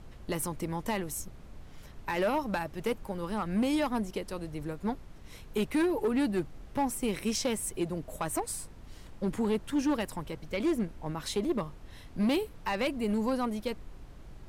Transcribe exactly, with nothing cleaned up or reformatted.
la santé mentale aussi. Alors, bah, peut-être qu'on aurait un meilleur indicateur de développement et que, au lieu de penser richesse et donc croissance, on pourrait toujours être en capitalisme, en marché libre, mais avec des nouveaux indicateurs.